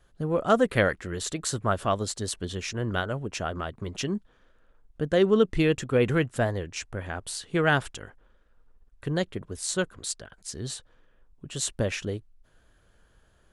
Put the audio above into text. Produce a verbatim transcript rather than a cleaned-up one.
There were other characteristics of my father's disposition and manner which I might mention, but they will appear to greater advantage, perhaps, hereafter, connected with circumstances which especially